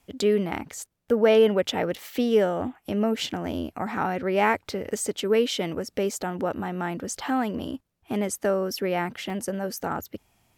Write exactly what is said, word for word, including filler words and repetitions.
do next, the way in which I would feel emotionally or how I'd react to a situation was based on what my mind was telling me. And as those reactions and those thoughts